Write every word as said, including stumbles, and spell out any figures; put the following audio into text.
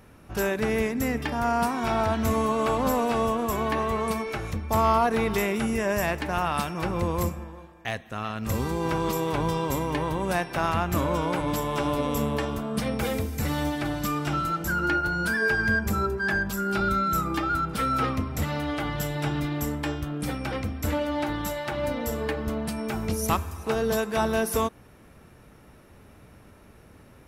පාරිලෙය ඇතානෝ ඇතානෝ ඇතානෝ සක්වල ගලසො